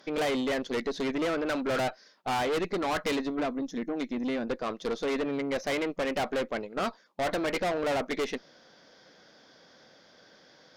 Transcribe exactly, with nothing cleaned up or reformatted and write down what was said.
இல்லையான்னு சொல்லிட்டு ஸோ இதுலயே வந்து நம்மளோட எதுக்கு நாட் எலிஜிபிள் அப்படின்னு சொல்லிட்டு உங்களுக்கு இதுலயே வந்து காமிச்சிடும். ஸோ இதை நீங்க சைன் இன் பண்ணிட்டு அப்ளை பண்ணீங்கன்னா ஆட்டோமேட்டிக்கா உங்களோட அப்ளிகேஷன்